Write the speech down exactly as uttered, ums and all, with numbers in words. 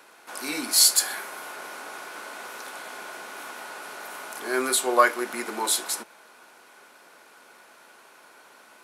east. And this will likely be the most